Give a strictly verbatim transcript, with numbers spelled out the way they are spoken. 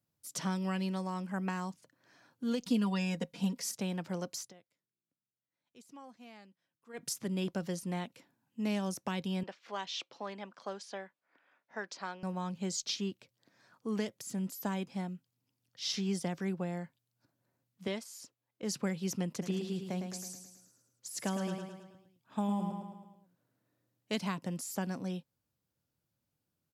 his tongue running along her mouth, licking away the pink stain of her lipstick. A small hand grips the nape of his neck, nails biting into flesh, pulling him closer, her tongue along his cheek, lips inside him. She's everywhere. This is where he's meant to be, he thinks. Scully. Home. It happened suddenly.